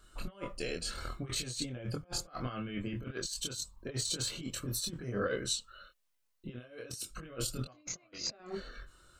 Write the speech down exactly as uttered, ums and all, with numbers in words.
Knight did, which is, you know, the best Batman movie, but it's just it's just Heat with superheroes. You know, it's pretty much the Dark Knight. So?